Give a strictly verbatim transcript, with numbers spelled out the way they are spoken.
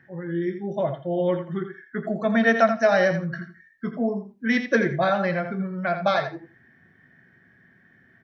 โอ้ยกูขอโทษคือคือกูก็ไม่ได้ตั้งใจอะมึงคือคือกูรีบตื่นมากเลยนะคือมึงนัดบ่าย